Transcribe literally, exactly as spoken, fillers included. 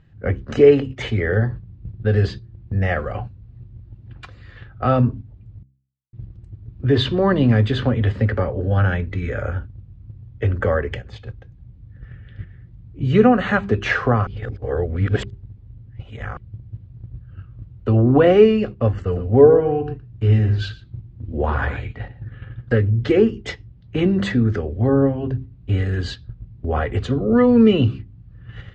a gate here that is narrow. Um, this morning, I just want you to think about one idea and guard against it. You don't have to try, or we yeah. The way of the world is wide. The gate into the world is wide. It's roomy.